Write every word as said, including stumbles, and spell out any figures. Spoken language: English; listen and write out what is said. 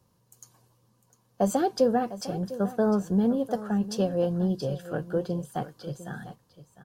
Azadirachtin fulfills many of the criteria needed for a good insect design.